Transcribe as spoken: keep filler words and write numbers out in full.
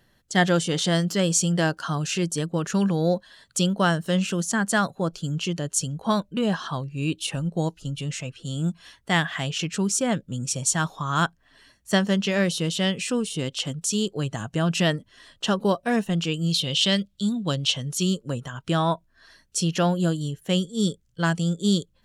加州学生最新的考试结果出炉，尽管分数下降或停滞的情况略好于全国平均水平，但还是出现明显下滑。三分之二学生数学成绩未达标准，超过二分之一学生英文成绩未达标，其中又以非裔、拉丁裔、